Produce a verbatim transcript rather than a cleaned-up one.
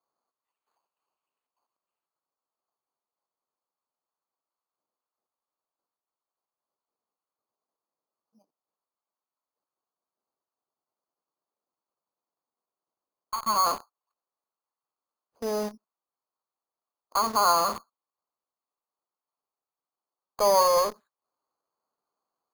Ajá, sí, ajá, todos,